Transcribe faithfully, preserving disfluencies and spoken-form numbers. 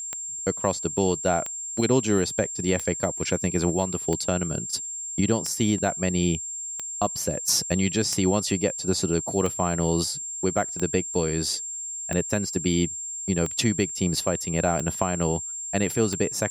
across the board that, with all due respect to the F A Cup, which I think is a wonderful tournament, you don't see that many upsets. And you just see, once you get to the sort of quarterfinals, we're back to the big boys, and it tends to be, you know, two big teams fighting it out in the final, and it feels a bit